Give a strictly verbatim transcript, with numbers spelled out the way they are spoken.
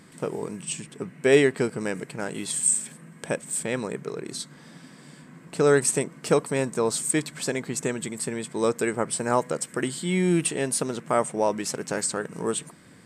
Pet will obey your kill command but cannot use f pet family abilities. Killer Instinct kill command deals fifty percent increased damage against enemies below thirty-five percent health. That's pretty huge, and summons a powerful wild beast that attacks target and roars.